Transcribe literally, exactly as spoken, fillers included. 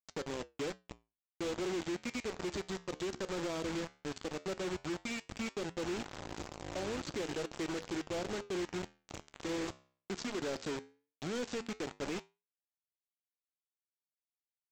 अगर वो ड्यूटी की कंपनी से चीज परचेज करना जा रही है तो इसका मतलब है कि ड्यूटी की कंपनी पाउंड्स के अंदर पेमेंट की रिक्वायरमेंट करेगी। तो इसी वजह से यूएसए की कंपनी